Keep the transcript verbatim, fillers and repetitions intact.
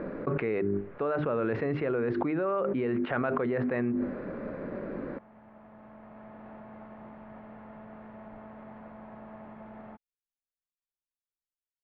que toda su adolescencia lo descuidó y el chamaco ya está en...